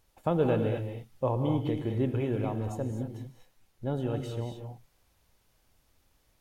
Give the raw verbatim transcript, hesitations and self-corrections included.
Fin de l'année, hormis quelques débris de l'armée samnite, l'insurrection